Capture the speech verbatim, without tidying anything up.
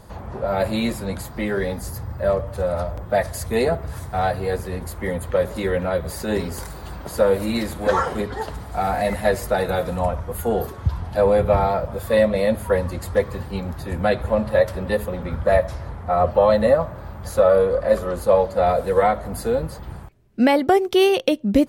Uh, he is an experienced out-back uh, skier. Uh, he has experience both here and overseas, so he is well equipped uh, and has stayed overnight before. However, the family and friends expected him to make contact and definitely be back uh, by now. So as a result, uh, there are concerns. Melbourne के एक भित्त